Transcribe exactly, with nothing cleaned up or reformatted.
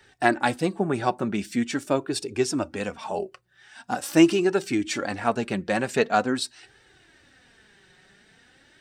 And I think when we help them be future-focused, it gives them a bit of hope. Uh, thinking of the future and how they can benefit others